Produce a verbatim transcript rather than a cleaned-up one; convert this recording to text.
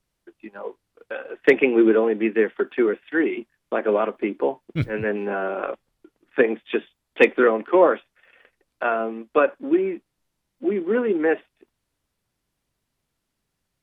you know, uh, thinking we would only be there for two or three, like a lot of people, and then uh, things just take their own course. Um, but we we really missed